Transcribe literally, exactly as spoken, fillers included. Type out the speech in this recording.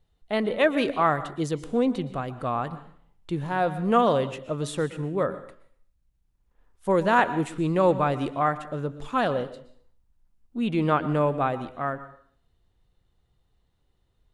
And every art is appointed by God to have knowledge of a certain work. For that which we know by the art of the pilot, we do not know by the art